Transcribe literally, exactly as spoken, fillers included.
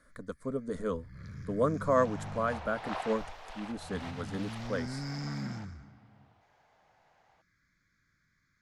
At the foot of the hill, the one car which plies back and forth through the city was in its place.